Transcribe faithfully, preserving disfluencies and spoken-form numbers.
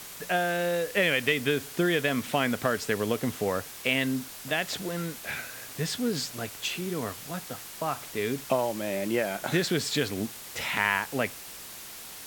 uh, anyway, they, the three of them find the parts they were looking for, and that's when this was like Cheetor. What the fuck, dude? Oh man, yeah. This was just ta- like